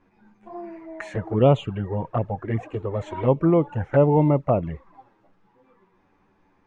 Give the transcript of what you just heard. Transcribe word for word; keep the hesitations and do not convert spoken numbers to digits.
Ξεκουράσου λίγο, αποκρίθηκε το Βασιλόπουλο, και φεύγομε πάλι.